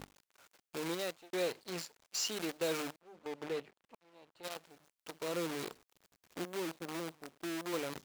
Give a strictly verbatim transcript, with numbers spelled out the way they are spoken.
У меня тебя из Сири даже Google, блядь, у меня театр тупорылый. Уволься, нахуй, ты уволен.